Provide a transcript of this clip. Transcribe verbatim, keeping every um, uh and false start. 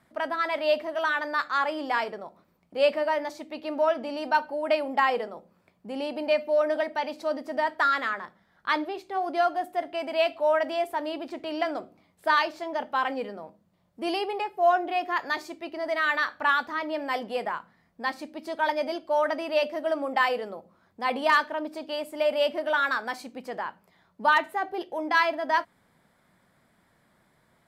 പ്രധാന രേഖകളാണെന്ന് അറിയില്ലായിരുന്നു. രേഖകൾ നശിപ്പിക്കുമ്പോൾ ദിലീപ് കൂടെ ഉണ്ടായിരുന്നു. ദിലീപിന്റെ ഫോണുകൾ പരിശോധിച്ചത് താനാണ്. അന്വേഷണ ഉദ്യോഗസ്ഥർക്കെതിരെ കോടതിയെ സമീപിച്ചിട്ടില്ലെന്നും സായ് ശങ്കർ പറഞ്ഞിരുന്നു. ദിലീപിന്റെ ഫോൺ രേഖ നശിപ്പിക്കുന്നതിനാണ് പ്രാധാന്യം നൽകിയത്. നശിപ്പിച്ചു കളഞ്ഞതിൽ കോടതി രേഖകളും ഉണ്ടായിരുന്നു. നടിയെ ആക്രമിച്ച കേസിലെ രേഖകളാണ് നശിപ്പിച്ചത്. വാട്സാപ്പിൽ ഉണ്ടായിരുന്നത്